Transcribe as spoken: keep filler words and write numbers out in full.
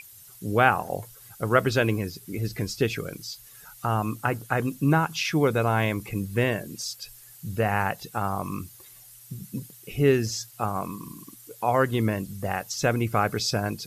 well, uh, representing his his constituents, um, I, I'm not sure that I am convinced that um, his um, argument that seventy-five percent